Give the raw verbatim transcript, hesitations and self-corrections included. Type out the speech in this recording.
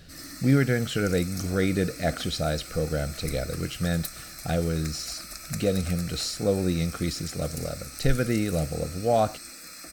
we were doing sort of a graded exercise program together, which meant I was getting him to slowly increase his level of activity, level of walk.